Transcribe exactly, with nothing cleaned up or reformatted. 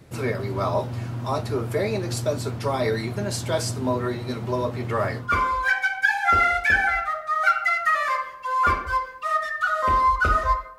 very well onto a very inexpensive dryer, you're going to stress the motor, you're going to blow up your dryer.